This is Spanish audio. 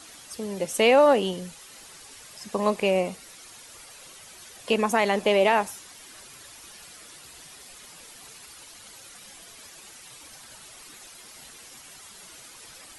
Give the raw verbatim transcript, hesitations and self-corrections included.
es un deseo y supongo que, que más adelante verás.